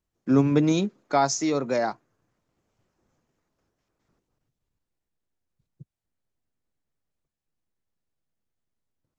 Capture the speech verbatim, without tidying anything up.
लुम्बिनी, काशी और गया।